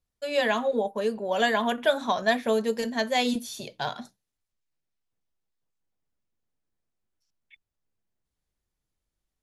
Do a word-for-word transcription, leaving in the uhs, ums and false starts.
个月，然后我回国了，然后正好那时候就跟他在一起了。